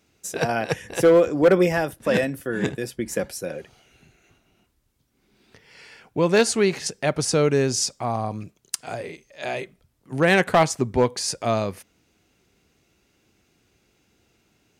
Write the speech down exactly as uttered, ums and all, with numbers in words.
Uh, so what do we have planned for this week's episode? Well, this week's episode is um, I, I ran across the books of